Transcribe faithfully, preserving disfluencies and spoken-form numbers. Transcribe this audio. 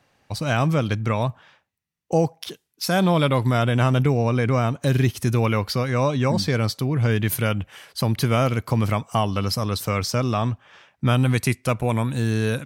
Och så är han väldigt bra. Och sen håller jag dock med dig, när han är dålig, då är han riktigt dålig också. Jag, jag mm. ser en stor höjd i Fred som tyvärr kommer fram alldeles, alldeles för sällan. Men när vi tittar på honom i